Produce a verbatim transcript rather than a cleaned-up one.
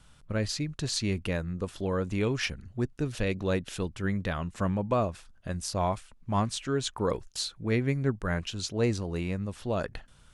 but I seemed to see again the floor of the ocean, with the vague light filtering down from above, and soft, monstrous growths waving their branches lazily in the flood.